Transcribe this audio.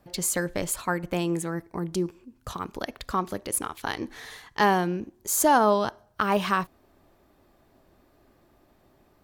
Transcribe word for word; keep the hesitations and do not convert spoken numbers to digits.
to surface hard things or or do conflict. Conflict is not fun. Um, so I have